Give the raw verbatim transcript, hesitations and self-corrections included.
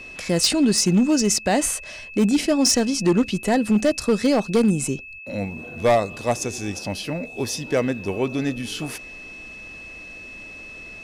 Création de ces nouveaux espaces, les différents services de l'hôpital vont être réorganisés. On va, grâce à ces extensions, aussi permettre de redonner du souffle